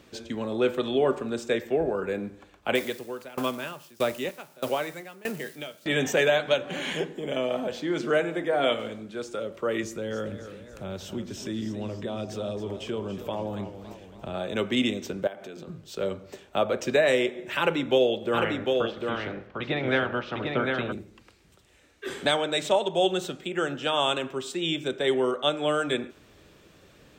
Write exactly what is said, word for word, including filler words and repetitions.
Do you want to live for the Lord from this day forward? And I didn't get the words out of my mouth. She's like, yeah, why do you think I'm in here? No, she didn't say that, but, you know, uh, she was ready to go, and just uh, praise there. And uh, sweet to see one of God's uh, little children following uh, in obedience in baptism. So, uh, but today, how to be bold during, how to be bold during beginning there in verse number thirteen. Now, when they saw the boldness of Peter and John and perceived that they were unlearned and